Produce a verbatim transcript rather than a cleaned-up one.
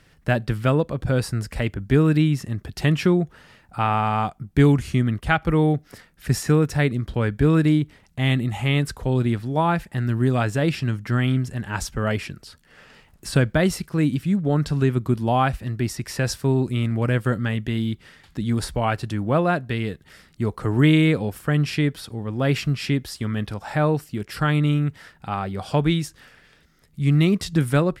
that develop a person's capabilities and potential, uh, build human capital, facilitate employability, and enhance quality of life and the realization of dreams and aspirations. So basically, if you want to live a good life and be successful in whatever it may be that you aspire to do well at, be it your career or friendships or relationships, your mental health, your training, uh, your hobbies, you need to develop